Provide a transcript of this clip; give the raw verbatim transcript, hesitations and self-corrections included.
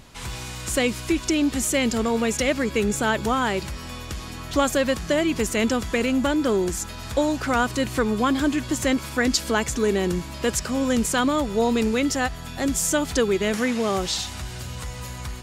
Save fifteen percent on almost everything site-wide, plus over thirty percent off bedding bundles, all crafted from one hundred percent French flax linen that's cool in summer, warm in winter and softer with every wash.